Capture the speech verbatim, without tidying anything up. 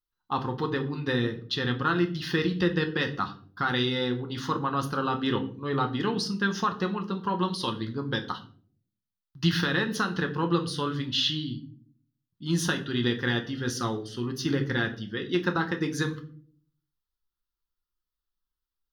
apropo de unde cerebrale, diferite de beta, care e uniforma noastră la birou. Noi la birou suntem foarte mult în problem solving, în beta. Diferența între problem solving și insight-urile creative sau soluțiile creative e că dacă, de exemplu,